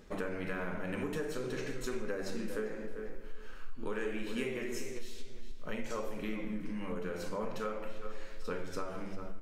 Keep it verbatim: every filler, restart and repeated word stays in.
Und dann wieder meine Mutter zur Unterstützung oder als Hilfe. Oder wie hier jetzt einkaufen gehen üben oder Smalltalk, solche Sachen.